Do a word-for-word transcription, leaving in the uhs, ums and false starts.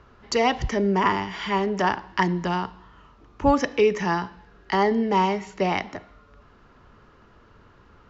dipped my hand and put it in my side.